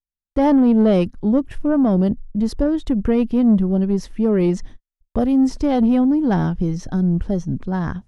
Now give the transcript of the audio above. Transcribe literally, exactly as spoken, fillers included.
Stanley Lake looked for a moment disposed to break into one of his furies, but instead he only laughed his unpleasant laugh.